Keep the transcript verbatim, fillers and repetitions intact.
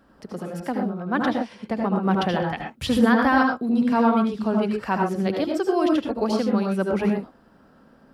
tylko zamiast kawy mamy matchę i tak mamy matchę latte. Przez lata unikałam jakiejkolwiek kawy z mlekiem, co było jeszcze pokłosiem moich zaburzeń